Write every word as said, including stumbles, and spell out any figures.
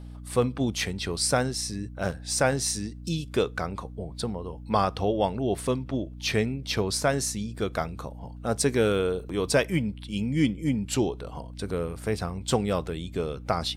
分布全球三十呃三十一个港口哦，这么多码头网络分布全球三十一个港口哈、哦。那这个有在运营运运作的哈、哦，这个非常重要的一个大型